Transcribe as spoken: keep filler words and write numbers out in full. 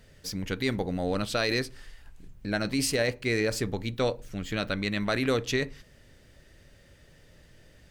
hace mucho tiempo, como Buenos Aires. La noticia es que desde hace poquito funciona también en Bariloche.